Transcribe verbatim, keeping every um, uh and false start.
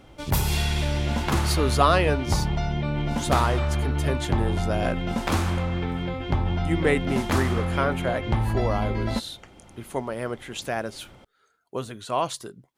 So Zion's side's contention is that you made me agree to a contract before I was, before my amateur status was exhausted.